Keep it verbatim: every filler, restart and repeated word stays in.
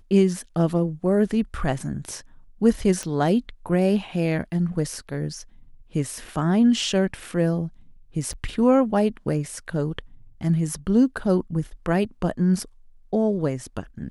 is of a worthy presence, with his light grey hair and whiskers, his fine shirt frill, his pure white waistcoat, and his blue coat with bright buttons always buttoned.